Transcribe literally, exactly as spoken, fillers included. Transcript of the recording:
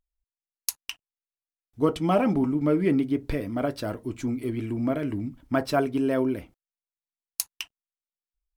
Got marambulu ma wiye nigi pe marachar ochung' ewi lum maralum machal gi lew le.